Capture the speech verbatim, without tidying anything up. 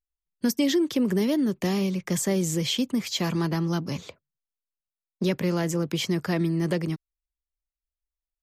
Но снежинки мгновенно таяли, касаясь защитных чар мадам Лабель. Я приладила печной камень над огнем.